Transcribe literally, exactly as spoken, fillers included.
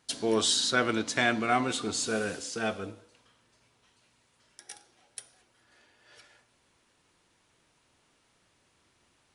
I suppose seven to ten, but I'm just going to set it at seven.